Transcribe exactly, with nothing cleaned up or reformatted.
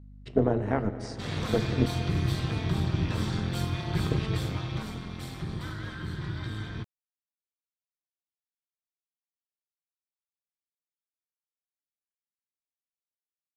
Nicht mehr mein Herz, das mich spricht.